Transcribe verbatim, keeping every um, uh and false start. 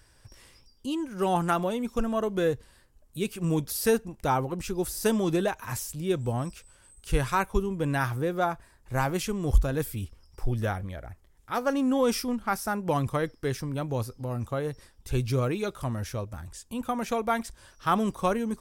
این راهنمایی میکنه ما رو به یک مد سه در واقع میشه گفت سه مدل اصلی بانک که هر کدوم به نحوه و روش مختلفی پول در میارن. اولین نوعشون هستن بانک‌های بهشون میگن بانک‌های تجاری یا کامرشال بانکس. این کامرشال بانکس همون کاری رو